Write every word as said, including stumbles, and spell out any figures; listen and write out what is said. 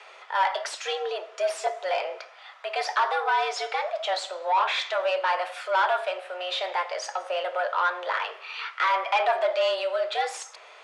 uh, extremely disciplined, because otherwise you can be just washed away by the flood of information that is available online, and end of the day you will just